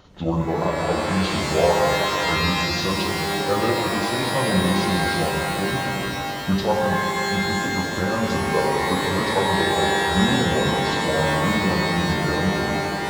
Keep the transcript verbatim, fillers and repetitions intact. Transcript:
Jordan will have to use his water and use the sensor. And then at the same time when listening to song, you're talking, you can put your fans in better, but you're talking about like real ones, strong, real ones being down.